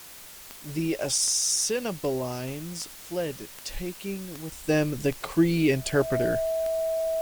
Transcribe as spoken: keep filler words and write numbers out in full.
The Assiniboines fled, taking with them the Cree interpreter.